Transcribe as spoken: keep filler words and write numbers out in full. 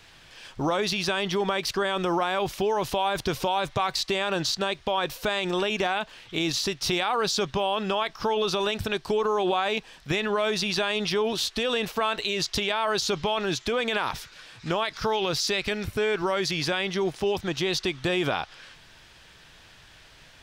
Rosie's Angel makes ground the rail, four or five to five bucks down, and Snakebite Fang leader is Tiara Sabon. Nightcrawler's a length and a quarter away, then Rosie's Angel. Still in front is Tiara Sabon, is doing enough. Nightcrawler second, third Rosie's Angel, fourth Majestic Diva.